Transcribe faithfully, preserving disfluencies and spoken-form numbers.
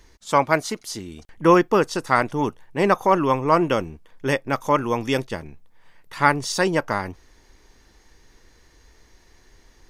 สองพันสิบสี่โดยเปิดสถานทูตในนครหลวงลอนดอนและนครหลวงเวียงจันทน์ท่านไสยการ